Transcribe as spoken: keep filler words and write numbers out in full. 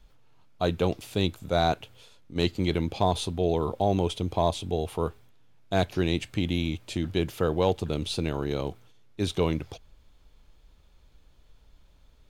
I don't think that making it impossible or almost impossible for Acura and H P D to bid farewell to them scenario is going to play.